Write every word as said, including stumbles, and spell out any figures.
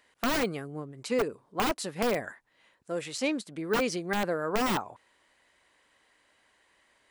Fine young woman, too. Lots of hair, though she seems to be raising rather a row.